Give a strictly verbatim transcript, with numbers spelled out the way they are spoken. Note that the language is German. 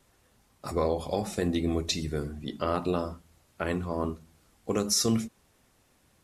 Aber auch aufwendige Motive wie Adler, Einhorn oder Zunft